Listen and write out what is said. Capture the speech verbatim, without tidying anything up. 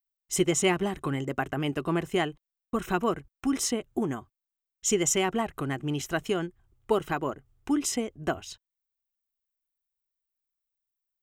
Si desea hablar con el departamento comercial, por favor, pulse uno. Si desea hablar con administración, por favor, pulse dos.